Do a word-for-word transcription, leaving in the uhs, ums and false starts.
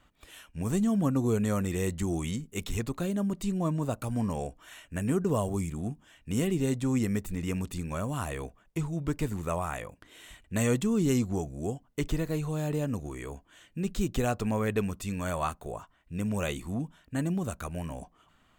Muthenya umwe nuguo nionire njui ikihituka ina muting'oe muthaka muno, na ni undu wa wiru niyerire njui imitinirie muting'oe wayo ihumbike thutha wayo. Nayo njui yaigua guo ikirega ihoya ria nuguo, niki kiratuma wende muting'oe wakwa? Ni muraihu na ni muthaka muno.